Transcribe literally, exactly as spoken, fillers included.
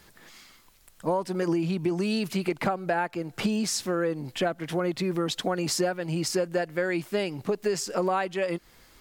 Ultimately, he believed he could come back in peace, for in chapter twenty-two, verse twenty-seven, he said that very thing. Put this Elijah in